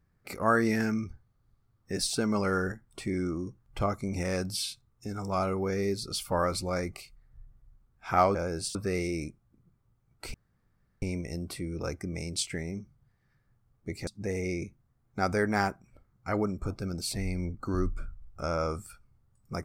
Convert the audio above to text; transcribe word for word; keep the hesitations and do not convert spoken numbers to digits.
R E M is similar to Talking Heads in a lot of ways, as far as like how does they came into like the mainstream, because they now they're not, I wouldn't put them in the same group of like